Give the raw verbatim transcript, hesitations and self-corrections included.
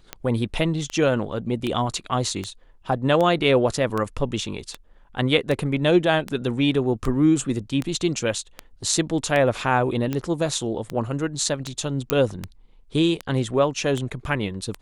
when he penned his journal amid the Arctic ices, had no idea whatever of publishing it, and yet there can be no doubt that the reader will peruse with the deepest interest the simple tale of how, in a little vessel of one hundred seventy tons burthen, he and his well-chosen companions have